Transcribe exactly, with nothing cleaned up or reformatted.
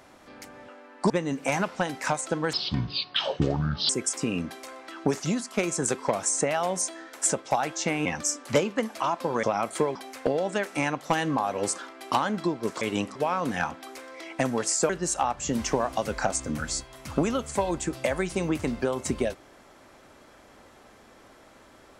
We've been an Anaplan customer since twenty sixteen, with use cases across sales, supply chain. They've been operating cloud for all their Anaplan models on Google Cloud a while now, and we're so this option to our other customers. We look forward to everything we can build together.